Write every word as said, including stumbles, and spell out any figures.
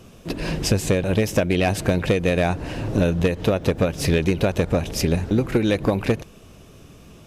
să se restabilească încrederea de toate părțile, din toate părțile. Lucrurile concrete